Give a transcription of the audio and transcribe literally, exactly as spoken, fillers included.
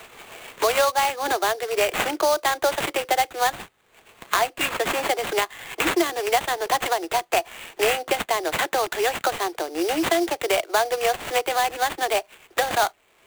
模様替え後の番組で進行を担当させていただきます。アイティー 初心者ですが、リスナーの皆さんの立場に立って、メインキャスターの佐藤豊彦さんと二人三脚で番組を進めてまいりますので、どうぞ